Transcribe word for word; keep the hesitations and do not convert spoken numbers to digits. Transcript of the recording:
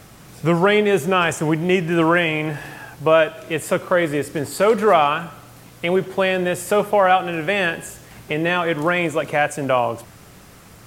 The rain is nice, and we needed the rain, but it's so crazy. It's been so dry, and we planned this so far out in advance, and now it rains like cats and dogs.